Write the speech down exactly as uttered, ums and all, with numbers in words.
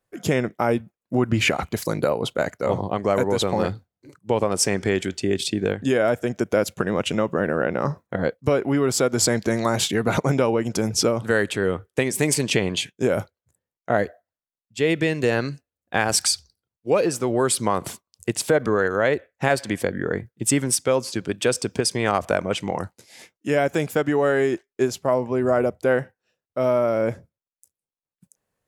Can't I would be shocked if Lindell was back though. Oh, I'm glad we're both on the both on the same page with T H T there. Yeah, I think that that's pretty much a no-brainer right now. All right. But we would have said the same thing last year about Lindell Wigginton. So very true. Things things can change. Yeah. All right. J Bindem asks, what is the worst month? It's February, right? Has to be February. It's even spelled stupid just to piss me off that much more. Yeah, I think February is probably right up there. Uh,